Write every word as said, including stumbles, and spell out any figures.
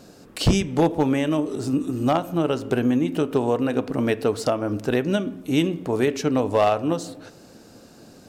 ki bo pomenil znatno razbremenitev tovornega prometa v samem Trebnjem in povečano varnost